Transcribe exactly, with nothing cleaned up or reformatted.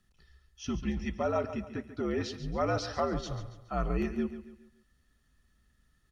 Su principal arquitecto es Wallace Harrison, a raíz de un